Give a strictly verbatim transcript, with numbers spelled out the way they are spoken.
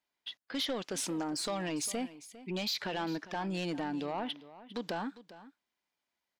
Kış ortasından sonra ise güneş karanlıktan yeniden doğar. Bu da